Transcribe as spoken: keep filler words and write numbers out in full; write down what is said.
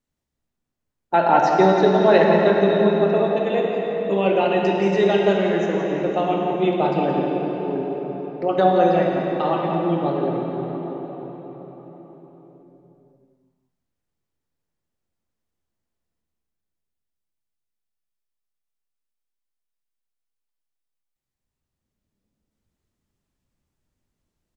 আর আজকে হচ্ছে তোমার এখনকার দিনের মধ্যে কথা বলতে গেলে তোমার গানের যে ডিজে গানটা বেরিয়েছে, মানে এটা তো আমার খুবই বাজে লাগে। তো তোমার কেমন লাগে জানি না, আমার কিন্তু খুবই বাজে লাগে।